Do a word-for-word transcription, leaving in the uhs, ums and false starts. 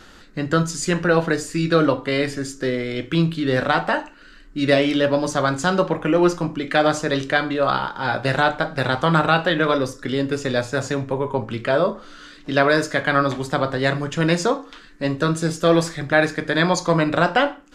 Entonces siempre he ofrecido lo que es este Pinky de rata y de ahí le vamos avanzando porque luego es complicado hacer el cambio a, a de, rata, de ratón a rata y luego a los clientes se les hace un poco complicado y la verdad es que acá no nos gusta batallar mucho en eso. Entonces todos los ejemplares que tenemos comen rata